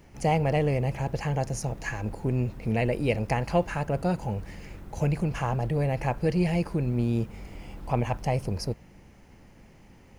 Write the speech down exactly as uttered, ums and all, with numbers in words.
แจ้งมาได้เลยนะครับทางเราจะสอบถามคุณถึงรายละเอียดของการเข้าพักแล้วก็ของคนที่คุณพามาด้วยนะครับเพื่อที่ให้คุณมีความประทับใจสูงสุด